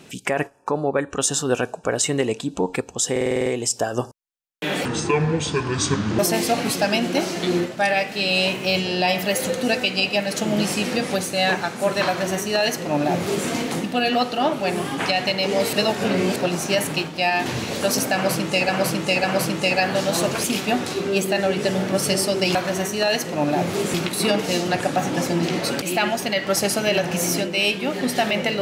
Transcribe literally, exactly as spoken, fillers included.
verificar cómo va el proceso de recuperación del equipo que posee el Estado. Estamos en ese proceso justamente para que el, la infraestructura que llegue a nuestro municipio pues sea acorde a las necesidades por un lado. Y por el otro, bueno, ya tenemos unos policías que ya los estamos integramos, integramos, integrando en nuestro municipio y están ahorita en un proceso de las necesidades por un lado, inducción de una capacitación de inducción. Estamos en el proceso de la adquisición de ello, justamente los